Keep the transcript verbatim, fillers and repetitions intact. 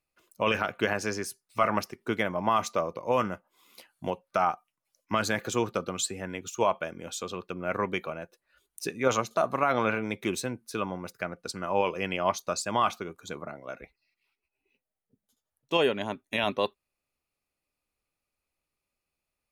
Olihan, kyllähän se siis varmasti kykenevä maastoauto on, mutta mä olisin ehkä suhtautunut siihen niin kuin suopeemmin, jos se olisi ollut tämmöinen Rubicon, että se, jos ostaa Wranglerin, niin kyllä sen silloin mun mielestä kannattaisi mennä all in ja ostaa se maastokykyisen Wrangleri. Toi on ihan, ihan totta.